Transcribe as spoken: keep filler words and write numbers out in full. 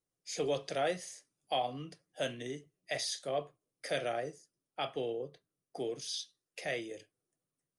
llywodraeth, ond, hynny, esgob, cyrraedd, a bod, gwrs, ceir.